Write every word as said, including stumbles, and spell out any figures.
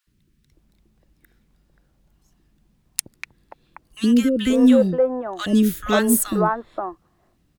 Inge blenyo, on influencer.